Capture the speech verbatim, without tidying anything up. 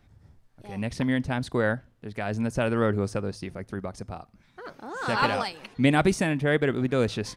Okay, yeah. Next time you're in Times Square, there's guys on the side of the road who will sell those to you for like three bucks a pop. Oh. Check it out. It may not be sanitary, but it will be delicious.